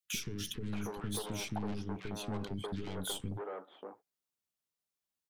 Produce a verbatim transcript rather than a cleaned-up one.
что, что в любом случае не нужно пойти на конфедерацию.